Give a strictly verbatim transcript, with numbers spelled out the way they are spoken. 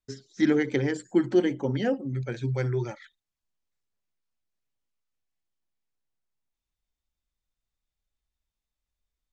Si lo que quieres es cultura y comida, me parece un buen lugar.